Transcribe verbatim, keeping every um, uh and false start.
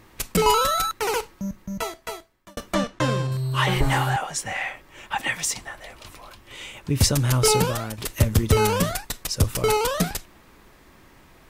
I didn't know that was there. I've never seen that there before. We've somehow survived every time so far.